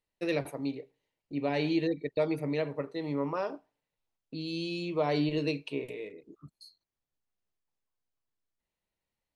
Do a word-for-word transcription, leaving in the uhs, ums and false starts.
de la familia. Y va a ir de que toda mi familia por parte de mi mamá, y va a ir de que